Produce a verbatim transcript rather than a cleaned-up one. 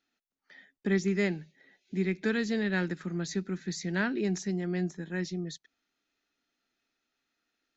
President: Directora General de Formació Professional i Ensenyaments de Règim Especial.